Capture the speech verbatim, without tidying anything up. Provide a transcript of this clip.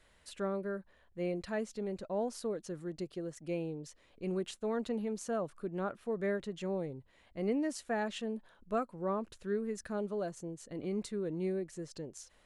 Stronger, they enticed him into all sorts of ridiculous games, in which Thornton himself could not forbear to join, and in this fashion Buck romped through his convalescence and into a new existence.